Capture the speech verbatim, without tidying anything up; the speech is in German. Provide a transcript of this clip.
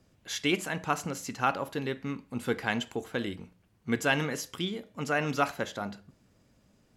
Stets ein passendes Zitat auf den Lippen und für keinen Spruch verlegen. Mit seinem Esprit und seinem Sachverstand